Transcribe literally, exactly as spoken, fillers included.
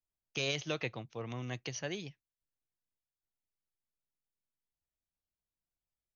¿Qué es lo que conforma una quesadilla?